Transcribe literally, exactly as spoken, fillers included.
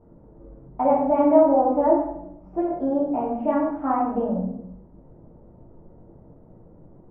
Alexander Walters, Sun Yee and Chiang Hai Ding.